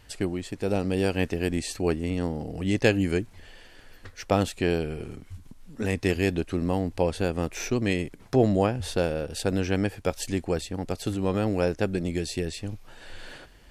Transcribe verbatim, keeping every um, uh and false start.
Parce que oui, c'était dans le meilleur intérêt des citoyens. On, on y est arrivé. Je pense que l'intérêt de tout le monde passait avant tout ça, mais pour moi, ça, ça n'a jamais fait partie de l'équation. À partir du moment où, à la table de négociation,